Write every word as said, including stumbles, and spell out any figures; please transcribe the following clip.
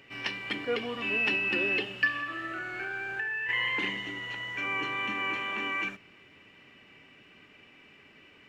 que murmure.